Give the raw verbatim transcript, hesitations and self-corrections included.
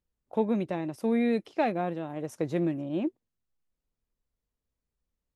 漕ぐみたいな、そういう機会があるじゃないですか、ジムに。